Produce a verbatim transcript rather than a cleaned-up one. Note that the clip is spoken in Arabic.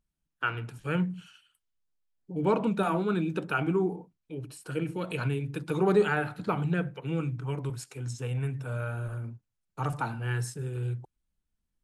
يعني انت فاهم. وبرضه انت عموما اللي انت بتعمله وبتستغل في وقت، يعني انت التجربه دي هتطلع منها عموما برضه بسكيلز، زي ان انت اتعرفت على ناس،